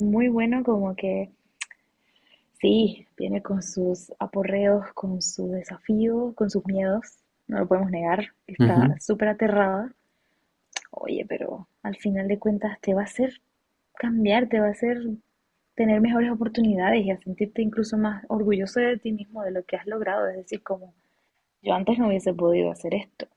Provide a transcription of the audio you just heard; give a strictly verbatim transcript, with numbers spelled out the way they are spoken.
muy bueno, como que sí, viene con sus aporreos, con sus desafíos, con sus miedos, no lo podemos negar, Ujú. está súper aterrada. Oye, pero al final de cuentas te va a hacer cambiar, te va a hacer tener mejores oportunidades y a sentirte incluso más orgulloso de ti mismo, de lo que has logrado. Es decir, como yo antes no hubiese podido hacer esto.